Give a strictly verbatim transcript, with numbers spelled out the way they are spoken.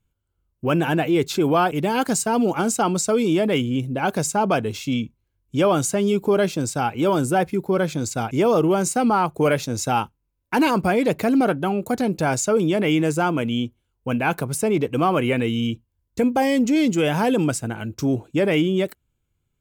Wannan ana iya cewa idan aka samu an samu sauyin yanayi da aka saba da shi, yawan sanyi ko rashinsa, yawan zafi ko rashinsa, yawan ruwan sama ko rashinsa. Ana amfani da kalmar don kwatanta sauyin yanayi na zamani wanda aka fi sani da ɗumamar yanayi. Tun bayan juyin juya halin masana'antu, yanayin ya